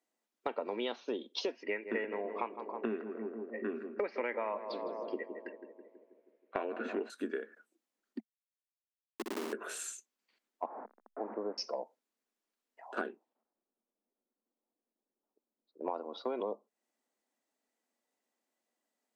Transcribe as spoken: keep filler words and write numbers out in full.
なんか飲みやすい季節限定の缶とかっていうので、すごいそれが自分好きで。あ、私も好きで出ます。あ、本当ですか。はい。まあでもそういうの